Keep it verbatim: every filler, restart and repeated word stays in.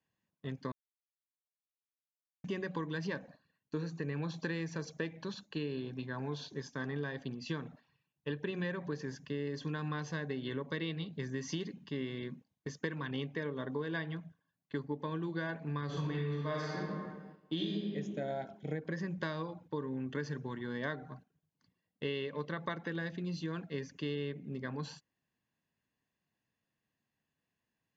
Entonces, ¿qué se entiende por glaciar? Entonces tenemos tres aspectos que, digamos, están en la definición. El primero, pues, es que es una masa de hielo perenne, es decir, que es permanente a lo largo del año, que ocupa un lugar más o menos vasto y está representado por un reservorio de agua. Eh, otra parte de la definición es que, digamos,